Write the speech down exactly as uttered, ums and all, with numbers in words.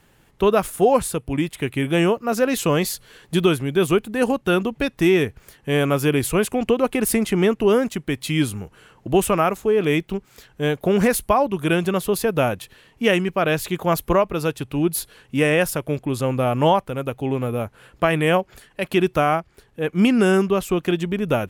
toda a força política que ele ganhou nas eleições de dois mil e dezoito, derrotando o P T eh, nas eleições com todo aquele sentimento antipetismo. O Bolsonaro foi eleito eh, com um respaldo grande na sociedade. E aí me parece que com as próprias atitudes, e é essa a conclusão da nota, né, da coluna da Painel, é que ele está eh, minando a sua credibilidade.